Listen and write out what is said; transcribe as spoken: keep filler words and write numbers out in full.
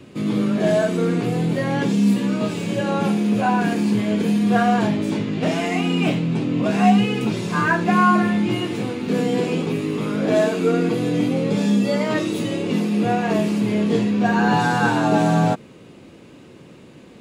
Forever and until your rise and rise. Hey, wait, I got a new complaint. Forever and until your rise and rise.